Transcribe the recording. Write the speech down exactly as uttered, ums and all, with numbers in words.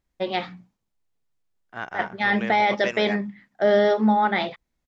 เป็นไงอ่าอ่าจัดงานแฟโรงเรียนผมร์จะเป็นก็เป็นเหมือนกันเออมอไหน